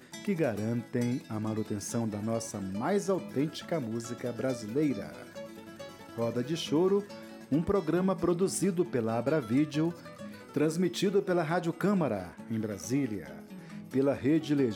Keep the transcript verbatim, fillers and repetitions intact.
que garantem a manutenção da nossa mais autêntica música brasileira. Roda de Choro, um programa produzido pela Abravídeo, transmitido pela Rádio Câmara, em Brasília, pela Rede